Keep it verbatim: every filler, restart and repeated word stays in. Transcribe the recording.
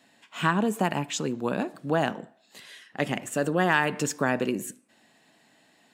How does that actually work? Well, okay, so the way I describe it is